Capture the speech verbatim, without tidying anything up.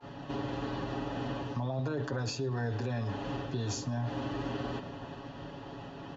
молодая красивая дрянь песня.